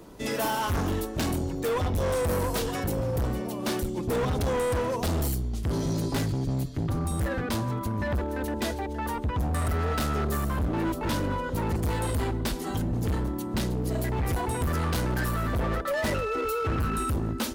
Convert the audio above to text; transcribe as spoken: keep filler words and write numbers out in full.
O teu amor, o teu amor.